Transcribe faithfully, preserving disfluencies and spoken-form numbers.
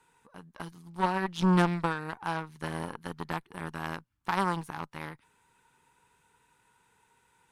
a, a large number of the the deduct or the filings out there